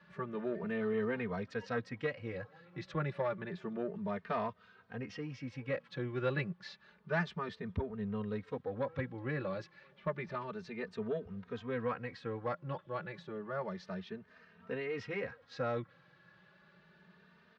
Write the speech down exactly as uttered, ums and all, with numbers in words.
from the Walton area anyway, so, so to get here is twenty-five minutes from Walton by car, and it's easy to get to with the links. That's most important in non-league football. What people realise, it's probably harder to get to Walton because we're right next to a, not right next to a railway station than it is here. So